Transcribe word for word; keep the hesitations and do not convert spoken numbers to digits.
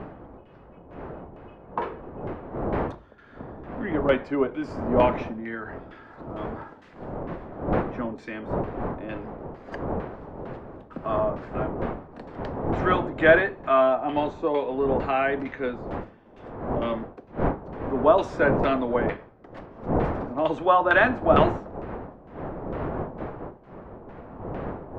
We're gonna get right to it. This is the auctioneer, um, Joan Samson, and uh, I'm thrilled to get it. Uh, I'm also a little high because um, the well set's on the way. And all's well that ends well.